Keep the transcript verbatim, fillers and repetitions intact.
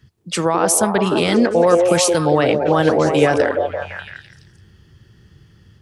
draw somebody in or push them away, one or the other.